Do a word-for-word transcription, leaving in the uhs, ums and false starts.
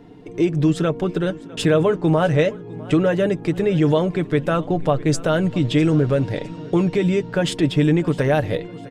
एक दूसरा पुत्र श्रवण कुमार है जो न जाने कितने युवाओं के पिता को पाकिस्तान की जेलों में बंद है, उनके लिए कष्ट झेलने को तैयार है।